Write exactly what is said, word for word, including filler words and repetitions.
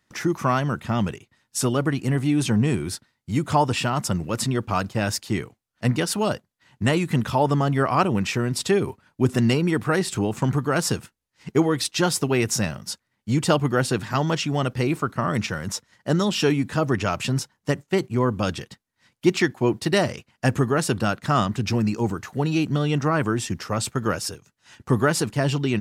True crime or comedy, celebrity interviews or news, you call the shots on what's in your podcast queue. And guess what? Now you can call them on your auto insurance too, with the Name Your Price tool from Progressive. It works just the way it sounds. You tell Progressive how much you want to pay for car insurance, and they'll show you coverage options that fit your budget. Get your quote today at Progressive dot com to join the over twenty-eight million drivers who trust Progressive. Progressive Casualty